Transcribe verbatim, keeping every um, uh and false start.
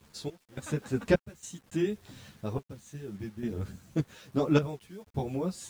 son, cette, cette capacité à repasser bébé. Non, l'aventure, pour moi,